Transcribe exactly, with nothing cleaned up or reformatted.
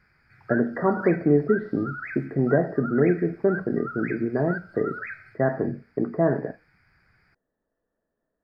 An accomplished musician, he conducted major symphonies in the United States, Japan, and Canada.